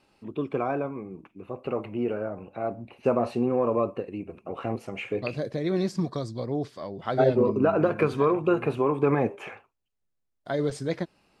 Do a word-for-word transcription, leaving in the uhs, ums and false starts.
بطولة العالم لفترة كبيرة، يعني قعد سبع سنين ورا بعض تقريبا أو خمسة مش آه، فاكر. ت- تقريبا اسمه كاسباروف او حاجه أيوة، لا من ده من كاسباروف، ده كاسباروف ده مات. ايوه بس ده كان